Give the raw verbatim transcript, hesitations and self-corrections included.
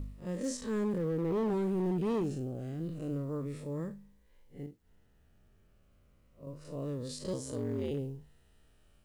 Uh, this time there were many more human beings in the land than there were before, and oh, well, there were still some remaining.